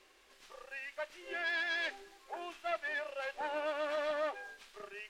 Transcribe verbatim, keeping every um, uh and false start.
Brigadier, vous avez raison.